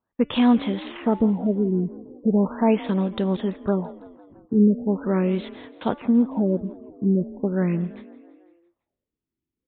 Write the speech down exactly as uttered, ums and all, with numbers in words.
The Countess, sobbing heavily, hid her face on her daughter's breast, and Nicholas rose, touching his head, and left the room.